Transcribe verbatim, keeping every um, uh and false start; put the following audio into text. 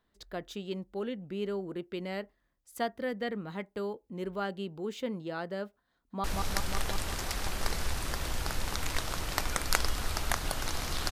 கட்சியின் பொலிட் பீரோ உறுப்பினர் சத்ரதர் மஹட்டோ, நிர்வாகி பூஷன் யாதவ், மா.